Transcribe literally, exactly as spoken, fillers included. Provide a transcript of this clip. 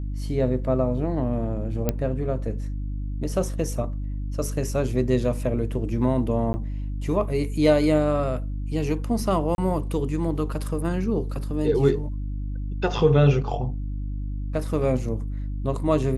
S'il n'y avait pas l'argent, euh, j'aurais perdu la tête. Mais ça serait ça. Ça serait ça. Je vais déjà faire le tour du monde en... Tu vois, il y a, il y a, il y a, je pense, un roman Tour du monde en quatre-vingts jours, Et quatre-vingt-dix oui, jours, quatre-vingts, je crois. quatre-vingts jours. Donc moi, je